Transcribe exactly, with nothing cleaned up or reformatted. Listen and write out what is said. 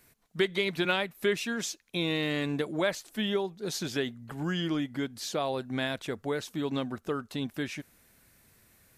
Big game tonight, Fishers and Westfield. This is a really good, solid matchup. Westfield number thirteen, Fishers